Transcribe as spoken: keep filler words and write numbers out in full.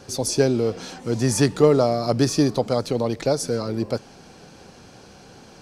L'essentiel des écoles à baisser les températures dans les classes.